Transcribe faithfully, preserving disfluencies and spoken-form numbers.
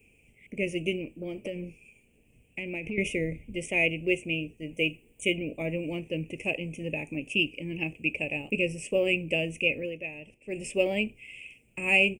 because I didn't want them, and my piercer decided with me that they didn't, I didn't want them to cut into the back of my cheek and then have to be cut out, because the swelling does get really bad. For the swelling, I